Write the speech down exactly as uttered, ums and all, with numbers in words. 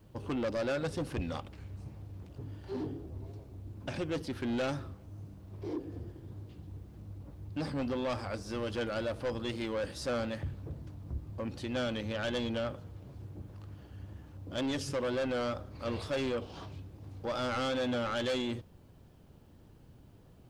وكل ضلالة في النار. أحبتي في الله، نحمد الله عز وجل على فضله وإحسانه وامتنانه علينا أن يسر لنا الخير وأعاننا عليه